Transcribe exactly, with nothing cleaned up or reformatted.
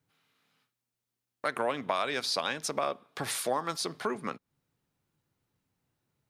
a growing body of science about performance improvement.